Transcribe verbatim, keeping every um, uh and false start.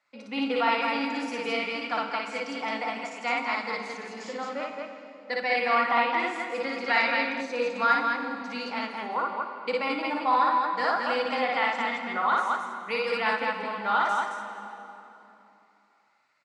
It's been divided into severity, complexity, and the extent and the distribution of it. The periodontitis, it is divided into stage one, two, three, and four, depending upon the clinical attachment loss, radiographic bone loss,